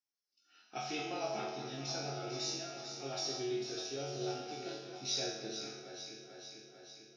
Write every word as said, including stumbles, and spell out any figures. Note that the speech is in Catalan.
Afirma la pertinença de Galícia a la civilització atlàntica i cèltica.